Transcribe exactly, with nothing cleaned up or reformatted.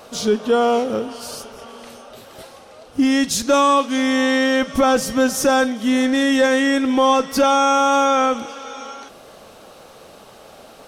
شکست هیچ داغی پس به سنگینی این ماتم